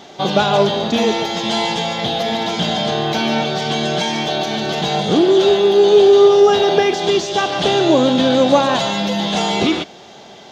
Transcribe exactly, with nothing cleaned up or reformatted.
About it. Ooh, and it makes me stop and wonder why.